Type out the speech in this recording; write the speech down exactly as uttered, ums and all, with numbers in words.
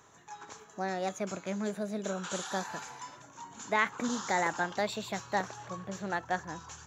Bueno, ya sé porque es muy fácil romper caja. Das clic a la pantalla y ya está, rompes una caja.